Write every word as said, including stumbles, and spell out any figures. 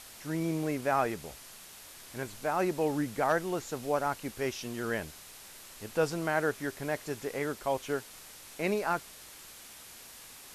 extremely valuable. And it's valuable regardless of what occupation you're in. It doesn't matter if you're connected to agriculture. Any